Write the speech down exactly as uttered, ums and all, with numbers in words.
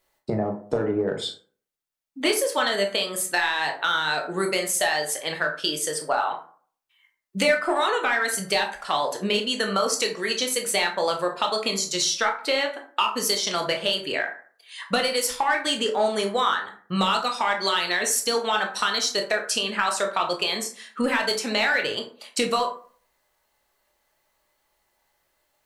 you know, thirty years. This is one of the things that uh, Rubin says in her piece as well. Their coronavirus death cult may be the most egregious example of Republicans' destructive oppositional behavior. But it is hardly the only one. MAGA hardliners still want to punish the thirteen House Republicans who had the temerity to vote